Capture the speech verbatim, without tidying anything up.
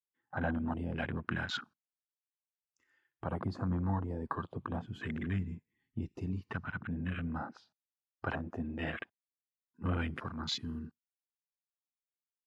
a la memoria de largo plazo. Para que esa memoria de corto plazo se libere y esté lista para aprender más, para entender nueva información.